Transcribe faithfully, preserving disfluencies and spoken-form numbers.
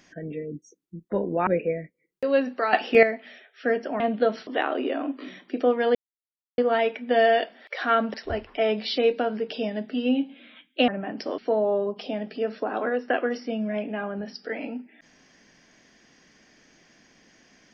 hundreds, but why we're here. It was brought here for its ornamental value. People really like the compact, like egg shape of the canopy and ornamental full canopy of flowers that we're seeing right now in the spring.